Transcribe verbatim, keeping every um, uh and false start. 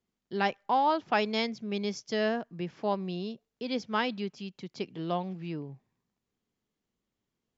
Like all finance minister before me, it is my duty to take the long view.